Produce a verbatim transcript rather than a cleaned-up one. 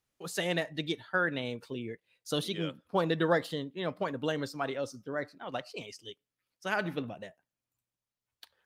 saying that to get her name cleared so she yeah. can point in the direction, you know, point the blame in somebody else's direction. I was like, she ain't slick. So how do you feel about that?